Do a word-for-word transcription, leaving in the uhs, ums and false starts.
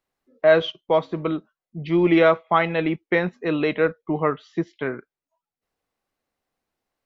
as possible, Julia finally pens a letter to her sister.